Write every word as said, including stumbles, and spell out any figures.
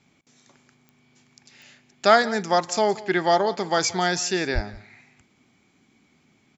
тайны дворцовых переворотов восьмая серия